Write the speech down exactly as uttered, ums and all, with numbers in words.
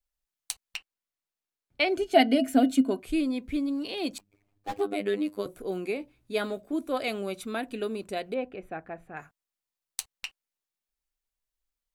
En tich adek saa ochiko okinyi, piny ng'ich, kata obedo ni koth onge, yamo kutho e ng'wech mar kilomita adek e saa ka saa.